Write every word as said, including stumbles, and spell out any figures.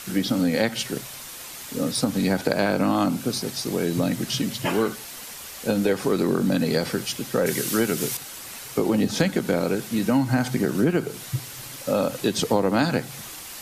to be something extra, you know, something you have to add on because that's the way language seems to work. And therefore there were many efforts to try to get rid of it. But when you think about it, you don't have to get rid of it. Uh, it's automatic.